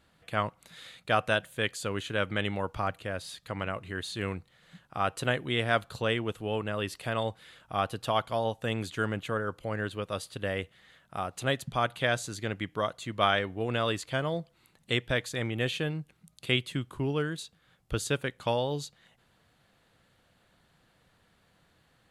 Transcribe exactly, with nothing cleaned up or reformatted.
account. Got that fixed, so we should have many more podcasts coming out here soon. Uh, tonight we have Clay with Whoa Nellie's Kennel uh, to talk all things German Shorthair Pointers with us today. Uh, tonight's podcast is going to be brought to you by Whoa Nellie's Kennel, Apex Ammunition, K two Coolers, Pacific Calls,